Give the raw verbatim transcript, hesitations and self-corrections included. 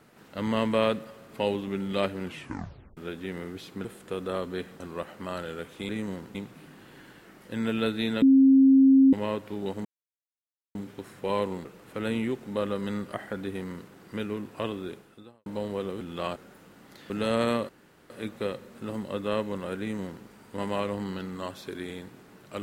अम्मा बाद फ़ौज़ बिल्लाहि मिनश्शैतानिर्रजीम बिस्मिल्लाहिर रहमानिर रहीम इन्नल्लज़ीना मातू व हुम कुफ़्फ़ारुन फ़लन युक़बल मिन अहदिहिम मिलुल अर्ज़ि ज़हबन वलौ बिल्लाह उलाइका लहुम अज़ाबुन अलीम व मा लहुम मिन नासिरीन।